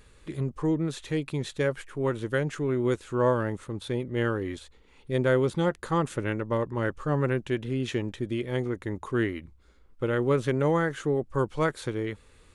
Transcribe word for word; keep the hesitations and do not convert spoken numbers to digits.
in prudence taking steps towards eventually withdrawing from Saint Mary's, and I was not confident about my permanent adhesion to the Anglican creed. But I was in no actual perplexity